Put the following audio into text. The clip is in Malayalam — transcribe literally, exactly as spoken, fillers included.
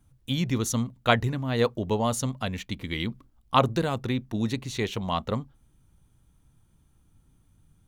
ഈ ദിവസം കഠിനമായ ഉപവാസം അനുഷ്ഠിക്കുകയും അർദ്ധരാത്രി പൂജയ്ക്ക് ശേഷം മാത്രം